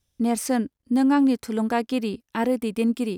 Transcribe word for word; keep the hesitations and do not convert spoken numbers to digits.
नेर्सोन नों आंनि थुलुंगागिरि आरो दैदेनगिरि.